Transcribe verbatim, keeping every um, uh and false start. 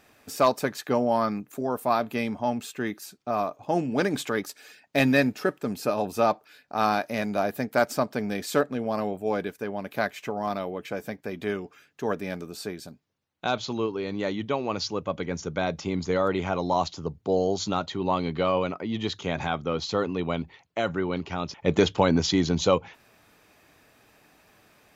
The Celtics go on four or five game home streaks, uh, home winning streaks, and then trip themselves up. Uh, and I think that's something they certainly want to avoid if they want to catch Toronto, which I think they do toward the end of the season. Absolutely. And yeah, you don't want to slip up against the bad teams. They already had a loss to the Bulls not too long ago, and you just can't have those, certainly when every win counts at this point in the season. So